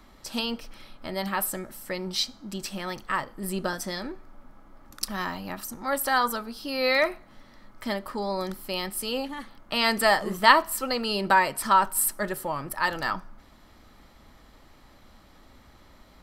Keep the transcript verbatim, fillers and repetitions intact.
tank, and then has some fringe detailing at the bottom. Uh, you have some more styles over here, kind of cool and fancy. And uh, that's what I mean by tots or deformed. I don't know.